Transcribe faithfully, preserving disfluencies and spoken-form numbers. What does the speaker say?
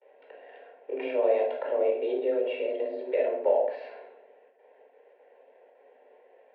Джой, открой видео через Sberbox.